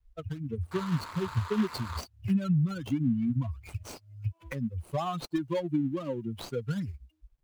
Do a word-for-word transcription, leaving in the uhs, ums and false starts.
developing the firm's capabilities in emerging new markets. In the fast-evolving world of surveying,